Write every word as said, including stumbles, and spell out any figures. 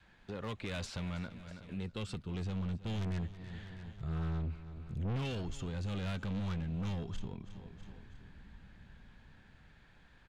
Se Rocky S M, niin tossa tuli semmonen toinen ää, nousu, ja se oli aikamoinen nousu.